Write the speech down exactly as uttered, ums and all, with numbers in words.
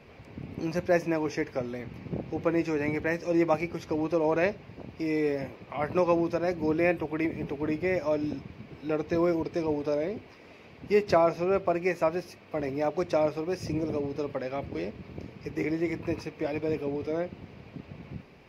उनसे price negotiate कर लें, ऊपर नीचे हो जाएंगे प्राइस। और ये बाकी कुछ कबूतर और है, ये आठ नौ कबूतर है, गोले हैं टुकड़ी टुकड़ी के और लड़ते हुए उड़ते कबूतर हैं। ये चार सौ रुपये पर के हिसाब से पड़ेंगे आपको, चार सौ रुपये सिंगल कबूतर पड़ेगा आपको। ये ये देख लीजिए कितने अच्छे प्यारे प्यारे कबूतर हैं।